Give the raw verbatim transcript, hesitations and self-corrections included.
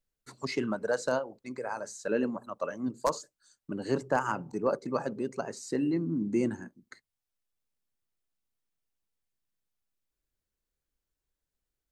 تخش المدرسة وبنجري على السلالم واحنا طالعين الفصل من غير تعب. دلوقتي الواحد بيطلع السلم بينهج.